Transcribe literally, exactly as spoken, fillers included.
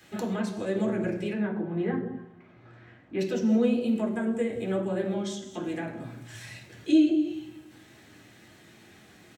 más podemos revertir en la comunidad. Y esto es muy importante y no podemos olvidarlo. Y